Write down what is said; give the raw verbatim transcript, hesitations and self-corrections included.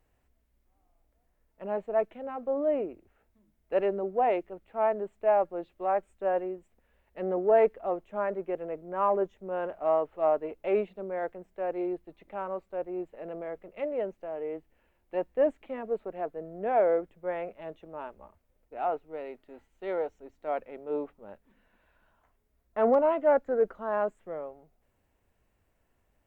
And I said, I cannot believe that in the wake of trying to establish black studies, in the wake of trying to get an acknowledgement of uh, the Asian American studies, the Chicano studies, and American Indian studies, that this campus would have the nerve to bring Aunt Jemima. I was ready to seriously start a movement. And when I got to the classroom,